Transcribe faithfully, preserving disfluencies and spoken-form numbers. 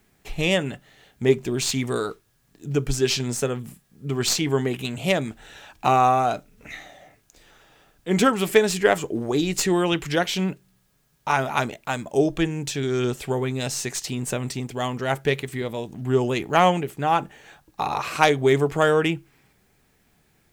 can make the receiver the position instead of the receiver making him. Uh, in terms of fantasy drafts, way too early projection. I, I'm I'm open to throwing a sixteenth, seventeenth round draft pick if you have a real late round. If not, uh, high waiver priority.